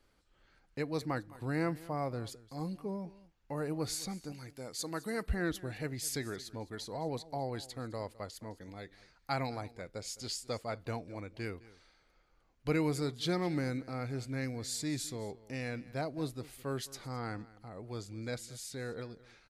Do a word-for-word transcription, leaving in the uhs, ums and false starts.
It was my grandfather's uncle, or it was something like that. So my grandparents were heavy cigarette smokers, so I was always turned off by smoking. Like, I don't like that. That's just stuff I don't want to do. But it was a gentleman, uh, his name was Cecil, and that was the first time I was necessarily,